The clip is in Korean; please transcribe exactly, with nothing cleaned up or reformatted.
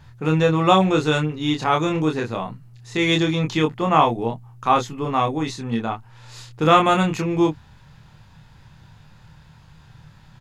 그런데 놀라운 것은 이 작은 곳에서 세계적인 기업도 나오고 가수도 나오고 있습니다. 드라마는 중국